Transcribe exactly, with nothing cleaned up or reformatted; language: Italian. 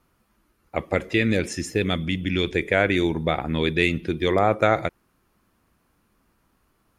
Appartiene al sistema bibliotecario urbano ed è intitolata